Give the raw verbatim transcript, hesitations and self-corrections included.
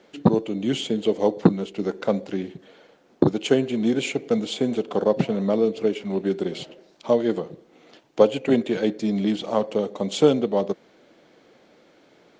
brought a new sense of hopefulness to the country with a change in leadership and the sense that corruption and maladministration will be addressed. However, Budget twenty eighteen leaves out a concern about the